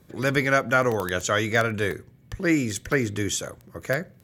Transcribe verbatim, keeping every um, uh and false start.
living it up dot org. That's all you got to do. Please, please do so, okay?